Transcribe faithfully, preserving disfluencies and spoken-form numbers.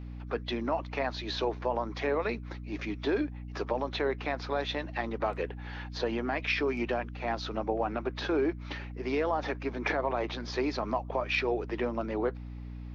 but do not cancel yourself voluntarily. If you do, it's a voluntary cancellation and you're buggered. So you make sure you don't cancel, number one. Number two, the airlines have given travel agencies, I'm not quite sure what they're doing on their website,